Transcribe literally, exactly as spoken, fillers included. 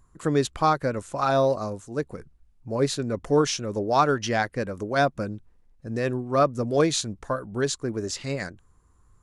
from his pocket a phial of liquid, moistened a portion of the water jacket of the weapon, and then rubbed the moistened part briskly with his hand.